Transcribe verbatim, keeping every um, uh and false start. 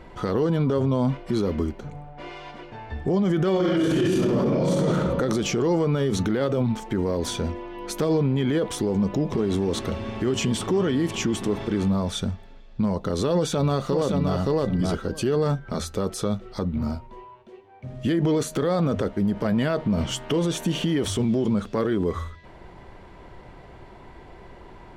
хоронен давно и забыт. Он увидал ее здесь, на подмостках, как зачарованный, взглядом впивался. Стал он нелеп, словно кукла из воска, и очень скоро ей в чувствах признался. Но оказалась она холодна, холодна, и захотела остаться одна. Ей было странно так и непонятно, что за стихия в сумбурных порывах.